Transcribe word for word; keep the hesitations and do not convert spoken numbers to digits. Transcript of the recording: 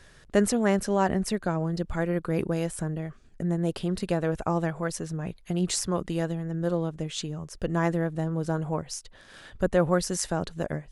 Then Sir Launcelot and Sir Gawain departed a great way asunder, and then they came together with all their horses' might, and each smote the other in the middle of their shields, but neither of them was unhorsed, but their horses fell to the earth.